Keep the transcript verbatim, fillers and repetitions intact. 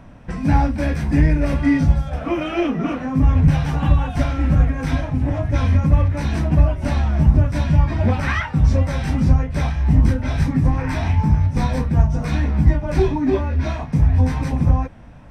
Nawet ty robisz. Moja mamka kałaca mi zagrać młotka. Kawałka trąbaca. Zaczę kawałka. Szoka kurzajka. Idę na chuj fajna. Co oznacza ty? Nie masz chuj fajna.